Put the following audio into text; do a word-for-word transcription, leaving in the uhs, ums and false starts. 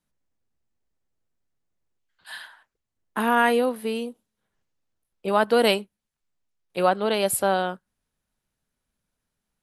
Ah, eu vi. Eu adorei. Eu adorei essa.